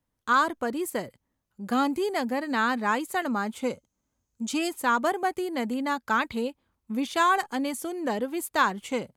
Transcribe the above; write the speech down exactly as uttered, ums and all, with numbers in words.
R પરિસર, ગાંધીનગરના રાયસણમાં છે, જે સાબરમતી નદીના કાંઠે, વિશાળ અને સુંદર વિસ્તાર છે.